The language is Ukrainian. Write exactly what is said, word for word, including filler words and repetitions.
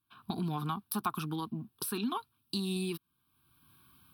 умовно. Це також було сильно. І